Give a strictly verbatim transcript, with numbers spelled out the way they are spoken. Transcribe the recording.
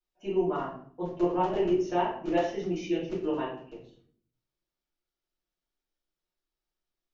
estil humà, on tornà a realitzar diverses missions diplomàtiques.